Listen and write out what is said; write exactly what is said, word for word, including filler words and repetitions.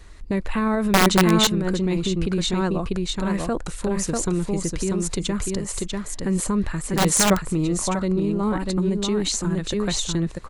No power of imagination, no power of imagination could make me pity Shylock, pity Shylock, but I felt the force of some of his appeals to justice, to justice, and some passages and some struck passages me in quite a new light on the Jewish side of the question.